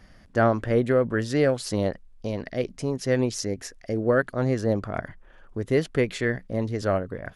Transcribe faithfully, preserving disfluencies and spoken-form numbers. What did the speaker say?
Dom Pedro Brazil sent, in eighteen seventy-six, a work on his empire, with his picture and his autograph.